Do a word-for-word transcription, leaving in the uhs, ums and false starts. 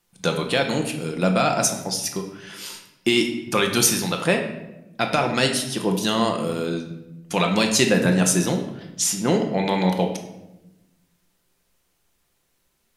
d'avocat, donc, euh, là-bas, à San Francisco. Et dans les deux saisons d'après, à part Mike qui revient euh, pour la moitié de la dernière saison, sinon, on en entend